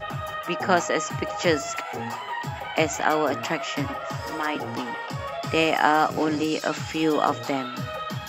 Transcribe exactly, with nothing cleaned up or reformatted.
because as picturesque as our attractions might be, there are only a few of them.